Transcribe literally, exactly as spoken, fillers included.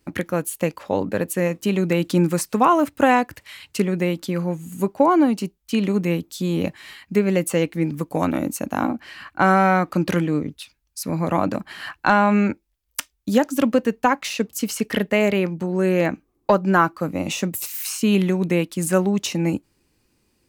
наприклад, стейкхолдери – це ті люди, які інвестували в проект, ті люди, які його виконують, і ті люди, які дивляться, як він виконується, да? Контролюють свого роду. Як зробити так, щоб ці всі критерії були однакові, щоб всі люди, які залучені